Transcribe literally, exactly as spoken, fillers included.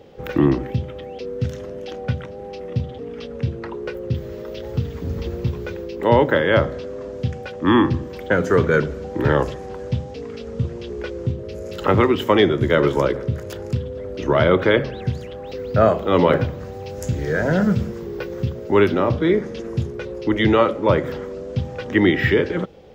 Mm. Oh, okay, yeah. Mm. Yeah, it's real good. Yeah. I thought it was funny that the guy was like, is rye okay? Oh. And I'm like, yeah? Would it not be? Would you not, like, give me shit if